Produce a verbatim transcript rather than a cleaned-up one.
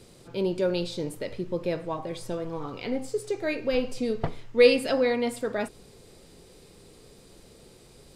any donations that people give while they're sewing along. And it's just a great way to raise awareness for breast